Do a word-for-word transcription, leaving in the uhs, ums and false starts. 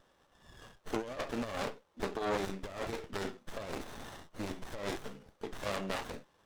Throughout the night, the boy dug at the face he had chosen, but found nothing.